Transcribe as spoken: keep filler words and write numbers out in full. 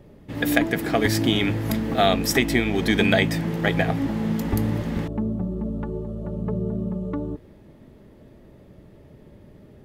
effective color scheme. Um, stay tuned, we'll do the night right now.